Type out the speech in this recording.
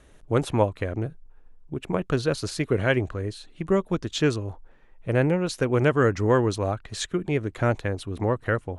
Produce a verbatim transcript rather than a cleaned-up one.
One small cabinet, which might possess a secret hiding place, he broke with the chisel, and I noticed that whenever a drawer was locked, his scrutiny of the contents was more careful.